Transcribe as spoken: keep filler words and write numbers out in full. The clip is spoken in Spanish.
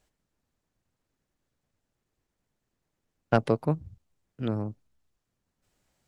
¿Tampoco? No.